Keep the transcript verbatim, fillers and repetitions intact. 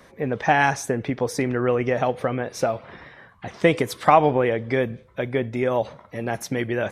in the past, and people seem to really get help from it. So I think it's probably a good a good deal, and that's maybe the